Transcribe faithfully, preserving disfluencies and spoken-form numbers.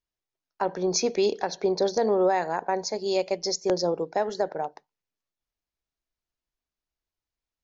Al principi, els pintors de Noruega van seguir aquests estils europeus de prop.